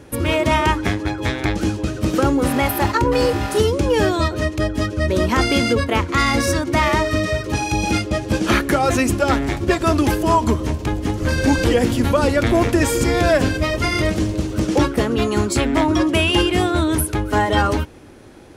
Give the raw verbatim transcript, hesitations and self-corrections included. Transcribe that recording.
Esperar. Vamos nessa, amiguinho. Bem rápido pra ajudar. A casa está pegando fogo. O que é que vai acontecer? O caminhão de bombeiros, farol